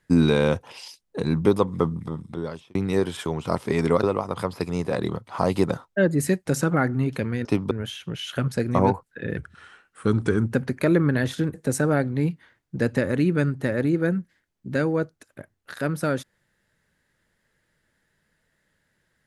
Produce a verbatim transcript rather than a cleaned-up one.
ال- البيضة ب عشرين قرش ومش عارف ايه، دلوقتي الواحدة بخمسة جنيه تقريبا، حاجة كده. لا دي ستة سبعة جنيه كمان، تبقى مش مش خمسة جنيه بس. اهو. آه، فانت انت بتتكلم من عشرين ستة سبعة جنيه، ده تقريبا تقريبا دوت خمسة وعشرين.